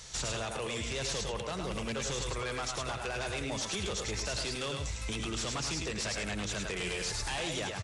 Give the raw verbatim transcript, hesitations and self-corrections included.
de la provincia soportando numerosos problemas con la plaga de mosquitos, que está siendo incluso más intensa que en años anteriores. A ella